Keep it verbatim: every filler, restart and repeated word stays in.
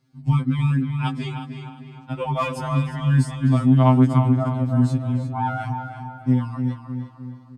But man, I think that a lot of times it seems like we always talk about diversity and why they are.